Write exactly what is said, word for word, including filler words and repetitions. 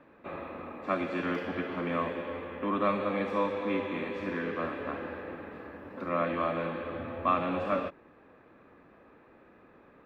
자기 죄를 고백하며 요르단강에서 그에게 세례를 받았다. 그러나 요한은 많은 사